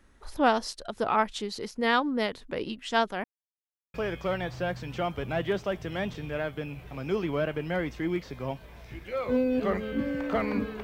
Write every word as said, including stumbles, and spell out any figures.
thrust of the arches is now met by each other. I play the clarinet, sax, and trumpet, and I'd just like to mention that I've been, I'm a newlywed, I've been married three weeks ago. You do? Con, con